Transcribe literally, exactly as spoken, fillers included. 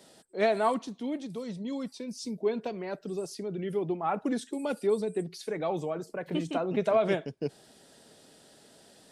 É, na altitude, dois mil oitocentos e cinquenta metros acima do nível do mar, por isso que o Matheus, né, teve que esfregar os olhos para acreditar no que estava vendo.